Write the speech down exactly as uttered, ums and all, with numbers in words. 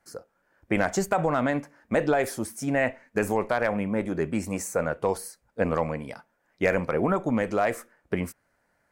Prin acest abonament, MedLife susține dezvoltarea unui mediu de business sănătos în România. Iar împreună cu MedLife, prin